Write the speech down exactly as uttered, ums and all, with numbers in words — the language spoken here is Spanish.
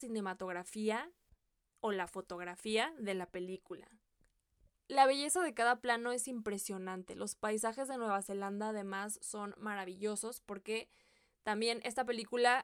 cinematografía o la fotografía de la película. La belleza de cada plano es impresionante. Los paisajes de Nueva Zelanda además son maravillosos porque también esta película